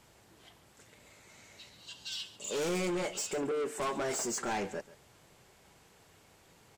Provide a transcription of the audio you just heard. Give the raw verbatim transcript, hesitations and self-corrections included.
And it's gonna be for my subscriber.